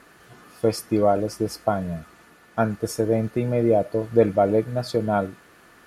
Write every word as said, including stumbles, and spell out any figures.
Festivales de España, antecedente inmediato del Ballet Nacional.